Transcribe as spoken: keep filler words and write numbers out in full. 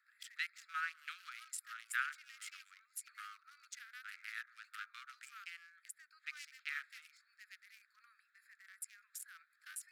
Fix my noise, my non-noise problem I had with my motor beacon. Fix it, Kathy.